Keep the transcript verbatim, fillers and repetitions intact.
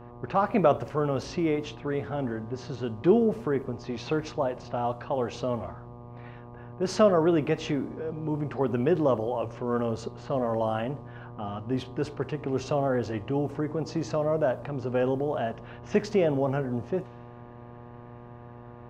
We're talking about the Ferno C H three hundred. This is a dual frequency searchlight style color sonar. This sonar really gets you moving toward the mid-level of Ferno's sonar line. Uh, these, this particular sonar is a dual frequency sonar that comes available at sixty and one hundred fifty.